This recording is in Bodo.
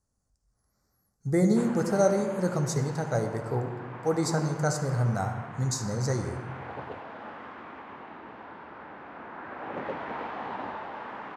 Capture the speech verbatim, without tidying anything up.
बेनि बोथोरारि रोखोमसेनि थाखाय बेखौ ओडिशानि काश्मीर होनना मिन्थिनाय जायो।